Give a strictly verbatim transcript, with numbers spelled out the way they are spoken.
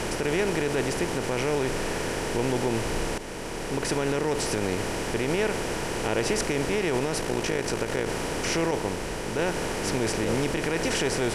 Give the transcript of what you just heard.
Австро-Венгрия, да, действительно, пожалуй, во многом максимально родственный пример. А Российская империя у нас получается такая в широком, да, смысле, не прекратившая свое